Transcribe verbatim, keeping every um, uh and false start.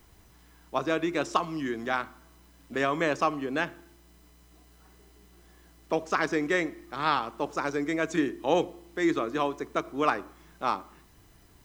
或者有啲嘅心願㗎。你有咩心願呢？讀晒聖經啊！讀晒聖經一次，好，非常之好，值得鼓勵啊！